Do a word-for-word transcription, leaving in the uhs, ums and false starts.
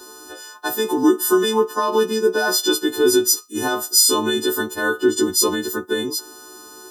I think Loop for me would probably be the best, just because it's you have so many different characters doing so many different things.